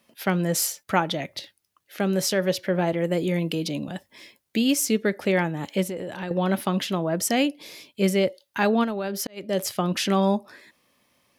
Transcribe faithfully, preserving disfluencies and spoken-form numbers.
from this project, from the service provider that you're engaging with. Be super clear on that. Is it, I want a functional website? Is it, I want a website that's functional